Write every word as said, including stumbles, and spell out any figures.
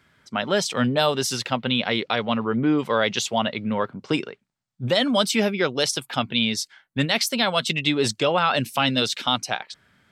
my list, or no, this is a company I, I want to remove or I just want to ignore completely. Then once you have your list of companies, the next thing I want you to do is go out and find those contacts.